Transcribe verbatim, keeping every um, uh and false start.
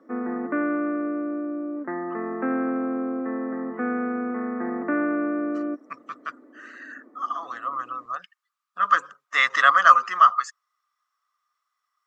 Ah, bueno, menos mal. No, pues, te tírame la última, pues.